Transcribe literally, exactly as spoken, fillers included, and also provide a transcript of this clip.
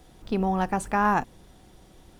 กี่โมงละกัสก้า